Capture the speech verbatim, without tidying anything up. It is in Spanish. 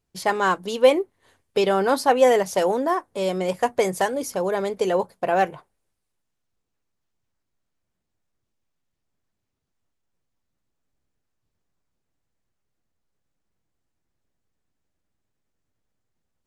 se llama Viven, pero no sabía de la segunda. Eh, me dejas pensando y seguramente la busques para verla.